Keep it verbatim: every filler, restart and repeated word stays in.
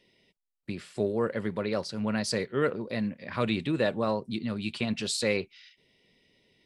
before everybody else. And when I say early, and how do you do that? Well, you know, you can't just say,